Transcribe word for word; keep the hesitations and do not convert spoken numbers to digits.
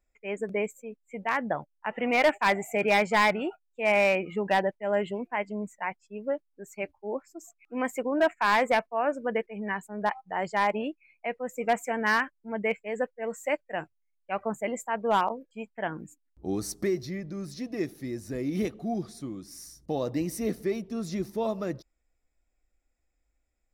desse cidadão. A primeira fase seria a jari, que é julgada pela junta administrativa dos recursos. Uma segunda fase, após uma determinação da, da jari, é possível acionar uma defesa pelo CETRAN, que é o Conselho Estadual de Trânsito. Os pedidos de defesa e recursos podem ser feitos de forma